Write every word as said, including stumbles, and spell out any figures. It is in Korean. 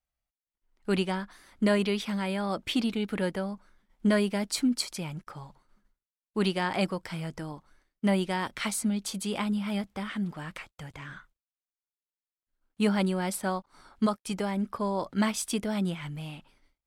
우리가 너희를 향하여 피리를 불어도 너희가 춤추지 않고 우리가 애곡하여도 너희가 가슴을 치지 아니하였다 함과 같도다. 요한이 와서 먹지도 않고 마시지도 아니하매